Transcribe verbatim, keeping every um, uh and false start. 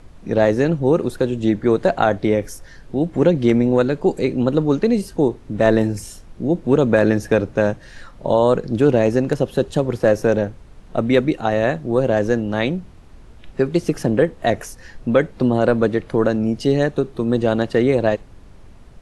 Ryzen four उसका जो GPU होता है आरटीएक्स, वो पूरा गेमिंग वाला को एक मतलब बोलते हैं ना जिसको बैलेंस, वो पूरा बैलेंस करता है। और जो राइजन का सबसे अच्छा प्रोसेसर है अभी अभी आया है वो है Ryzen nine fifty six hundred x. But तुम्हारा बजट थोड़ा नीचे है तो तुम्हें जाना चाहिए